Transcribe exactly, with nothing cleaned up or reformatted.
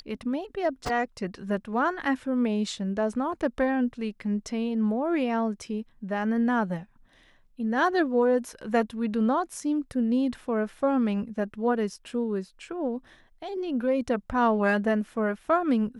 It may be objected that one affirmation does not apparently contain more reality than another. In other words, that we do not seem to need for affirming that what is true is true any greater power than for affirming